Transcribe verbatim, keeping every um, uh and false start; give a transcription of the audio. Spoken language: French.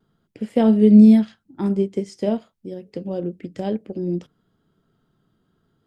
On peut faire venir un des testeurs directement à l'hôpital pour montrer.